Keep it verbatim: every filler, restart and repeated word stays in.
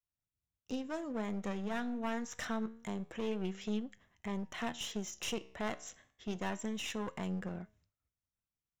Even when the young ones come and play with him and touch his cheek pads, he doesn't show anger.